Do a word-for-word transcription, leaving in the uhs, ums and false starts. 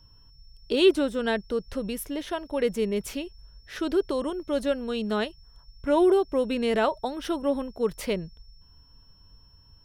এই যোজনার তথ্য বিশ্লেষণ করে জেনেছি, শুধু তরুণ প্রজন্মই নয়, প্রৌঢ় প্রবীণেরাও অংশগ্রহণ করছেন।